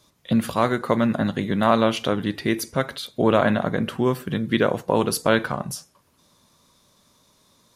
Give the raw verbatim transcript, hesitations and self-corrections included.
In Frage kommen ein regionaler Stabilitätspakt oder eine Agentur für den Wiederaufbau des Balkans.